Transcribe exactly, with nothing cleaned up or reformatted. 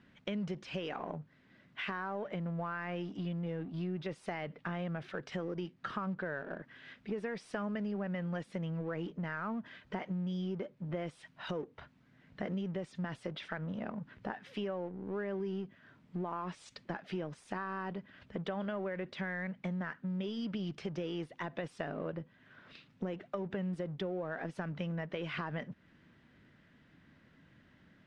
in detail how and why you knew. You just said, I am a fertility conqueror, because there are so many women listening right now that need this hope, that need this message from you, that feel really lost, that feel sad, that don't know where to turn, and that maybe today's episode like opens a door of something that they haven't.